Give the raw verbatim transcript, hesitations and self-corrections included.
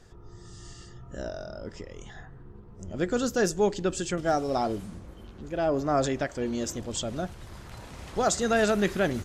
Eee, Okej. Okay. Wykorzystaj zwłoki do przyciągania do lal. Gra uznała, że i tak to im jest niepotrzebne. Płaszcz nie daje żadnych premii.